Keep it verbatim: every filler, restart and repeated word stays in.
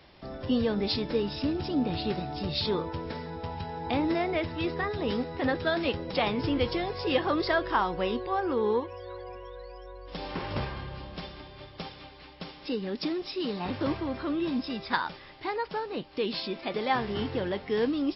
运用的是最先进的日本技术。N N S B 三零 Panasonic 崭新的蒸汽烘烧烤微波炉，借由蒸汽来丰富烹饪技巧， Panasonic 对食材的料理有了革命